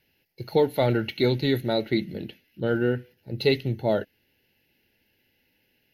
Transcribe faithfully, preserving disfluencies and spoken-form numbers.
The court found her guilty of maltreatment, murder, and taking part